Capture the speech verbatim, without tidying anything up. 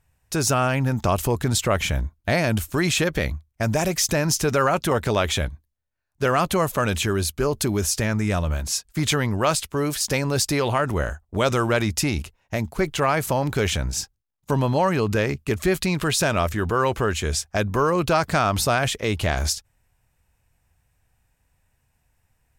design and thoughtful construction, and free shipping, and that extends to their outdoor collection. Their outdoor furniture is built to withstand the elements, featuring rust-proof stainless steel hardware, weather-ready teak, and quick-dry foam cushions. For Memorial Day, get fifteen percent off your Burrow purchase at burrow dot com slash acast.